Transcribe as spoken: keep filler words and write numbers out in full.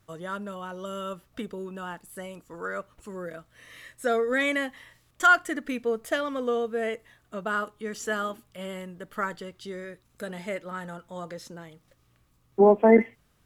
Y'all know I love people who know how to sing for real, for real. So Raina, talk to the people, tell them a little bit about yourself and the project you're going to headline on August ninth. Well, first,